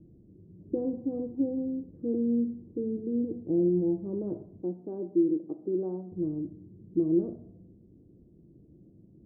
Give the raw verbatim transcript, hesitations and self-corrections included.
Some campaign Tun Suilin and Muhammad Faisal bin Abdullah Manap